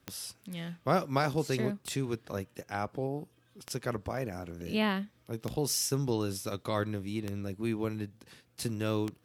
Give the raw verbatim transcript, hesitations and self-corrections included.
Yeah. My, my whole it's thing, with, too, with, like, the apple, it's like got a bite out of it. Yeah. Like, the whole symbol is a Garden of Eden. Like, we wanted to know